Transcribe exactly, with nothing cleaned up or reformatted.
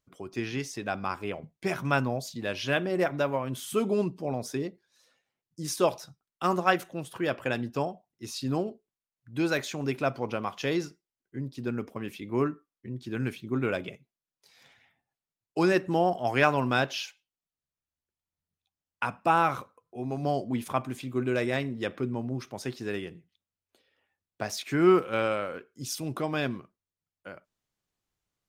protégé, c'est la marée en permanence. Il n'a jamais l'air d'avoir une seconde pour lancer. Ils sortent un drive construit après la mi-temps et sinon, deux actions d'éclat pour Ja'Marr Chase, une qui donne le premier field goal, une qui donne le field goal de la game. Honnêtement, en regardant le match, à part au moment où il frappe le field goal de la gagne, il y a peu de moments où je pensais qu'ils allaient gagner. Parce que euh, ils sont quand même euh,